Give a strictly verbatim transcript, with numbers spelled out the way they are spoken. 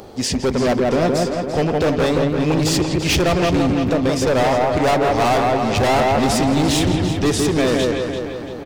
de cinquenta mil habitantes, como também no município de Xeramirim, também será criado a rádio já nesse início desse semestre.